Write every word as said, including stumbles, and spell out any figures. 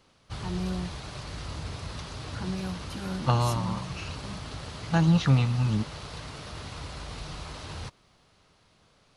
还没有，还没有，就啊。那英雄联盟你